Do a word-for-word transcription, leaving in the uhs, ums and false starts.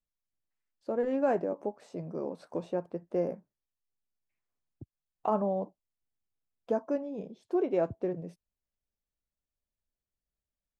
それ以外ではボクシングを少しやってて、あの、逆に一人でやってるんです。